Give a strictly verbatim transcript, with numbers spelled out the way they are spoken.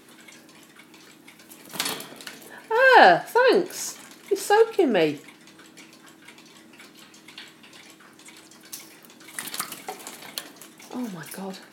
Ah, thanks. You're soaking me. Oh my God.